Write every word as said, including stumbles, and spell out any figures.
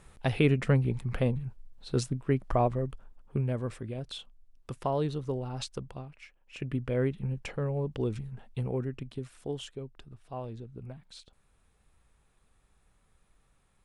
I hate a drinking companion, says the Greek proverb, who never forgets. The follies of the last debauch should be buried in eternal oblivion in order to give full scope to the follies of the next.